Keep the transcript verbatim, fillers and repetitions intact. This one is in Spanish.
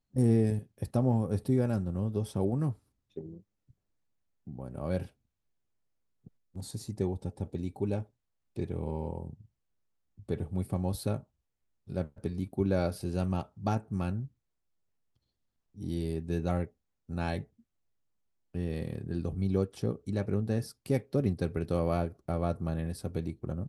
Eh, estamos, estoy ganando, ¿no? Dos a uno. Sí. Bueno, a ver, no sé si te gusta esta película, pero, pero es muy famosa. La película se llama Batman y eh, The Dark Knight eh, del dos mil ocho. Y la pregunta es, ¿qué actor interpretó a, Bat- a Batman en esa película, no?